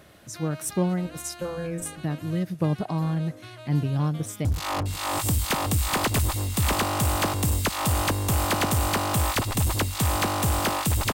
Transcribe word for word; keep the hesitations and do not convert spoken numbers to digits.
as we're exploring the stories that live both on and beyond the stage.